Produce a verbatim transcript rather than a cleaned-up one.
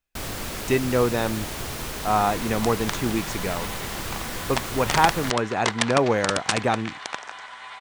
didn't know them, uh, you know, more than two weeks ago. But what happened was, out of nowhere, I got an